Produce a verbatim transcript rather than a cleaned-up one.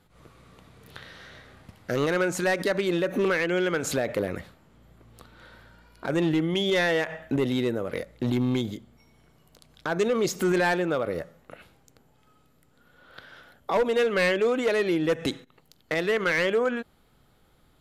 അങ്ങനെ മനസ്സിലാക്കി അപ്പോൾ ഇല്ലത്തുനിന്ന് മഅനൂനെ മനസ്സിലാക്കലാണ്. അതിന് ലിമ്മിയായ ദലീൽ എന്ന് പറയാം. ലിമ്മി അതിനും ഇസ്തിദ്ലാൽ എന്ന് പറയാം. ഔ മിനൽ മഅലൂലി അലൽ ഇല്ലത്തി, അല്ലെ മഅലൂൽ